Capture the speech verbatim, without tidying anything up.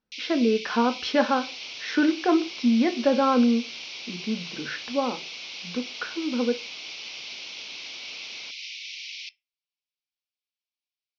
लेखाभ्यः शुल्कं कियत् ददामि इति दृष्ट्वा दुःखं भवति।